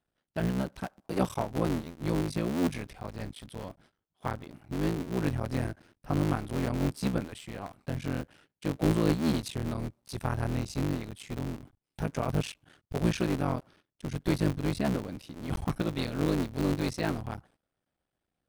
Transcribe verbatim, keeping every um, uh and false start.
但是呢，它要好过你用一些物质条件去做画饼，因为你物质条件它能满足员工基本的需要，但是这个工作的意义其实能激发他内心的一个驱动嘛。它主要它是不会涉及到就是兑现不兑现的问题。你画个饼，如果你不能兑现的话，